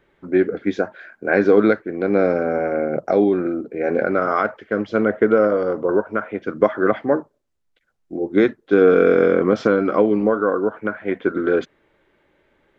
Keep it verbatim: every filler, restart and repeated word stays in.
بيبقى فيه سحب. انا عايز اقول لك ان انا اول يعني انا قعدت كام سنه كده بروح ناحيه البحر الاحمر، وجيت آه، مثلا اول مره اروح ناحيه